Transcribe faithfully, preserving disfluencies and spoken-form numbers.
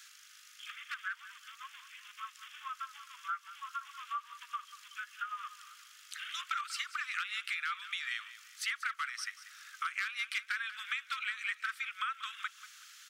Pero siempre hay alguien que graba un video, siempre aparece. Hay alguien que está en el momento, le, le está filmando un...